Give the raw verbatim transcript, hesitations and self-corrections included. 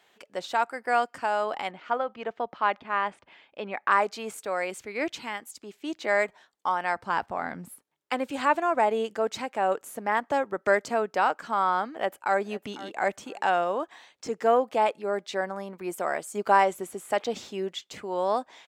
the Chakra Girl Co. and Hello Beautiful podcast in your I G stories for your chance to be featured on our platforms. And if you haven't already, go check out samantha ruberto dot com, that's R U B E R T O, to go get your journaling resource. You guys, this is such a huge tool